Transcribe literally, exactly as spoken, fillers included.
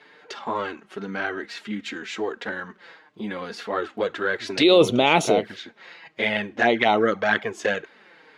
ton for the Mavericks' future, short term. You know, as far as what direction the deal is massive. And that guy wrote back and said,